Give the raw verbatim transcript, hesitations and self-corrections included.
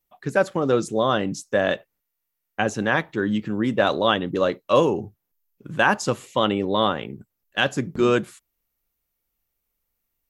because that's one of those lines that as an actor, you can read that line and be like, oh, that's a funny line. That's a good